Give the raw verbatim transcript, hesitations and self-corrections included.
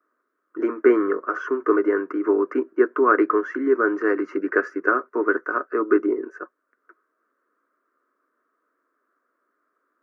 L'impegno assunto mediante i voti di attuare i consigli evangelici di castità, povertà e obbedienza.